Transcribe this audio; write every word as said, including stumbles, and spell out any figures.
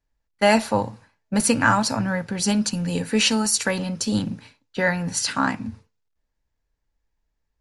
therefore missing out on representing the official Australian team during this time.